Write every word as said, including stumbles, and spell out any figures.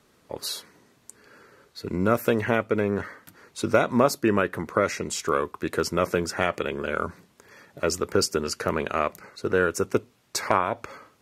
So nothing happening. So that must be my compression stroke because nothing's happening there as the piston is coming up. So there it's at the top.